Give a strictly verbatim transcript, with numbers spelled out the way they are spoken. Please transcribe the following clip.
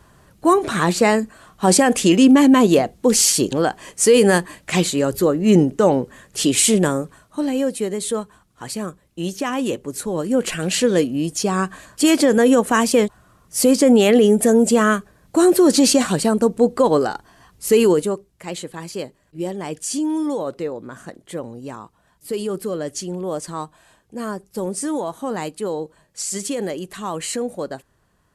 光爬山好像体力慢慢也不行了，所以呢开始要做运动体适能，后来又觉得说好像瑜伽也不错，又尝试了瑜伽，接着呢又发现随着年龄增加，光做这些好像都不够了，所以我就开始发现原来经络对我们很重要，所以又做了经络操。那总之我后来就实践了一套生活的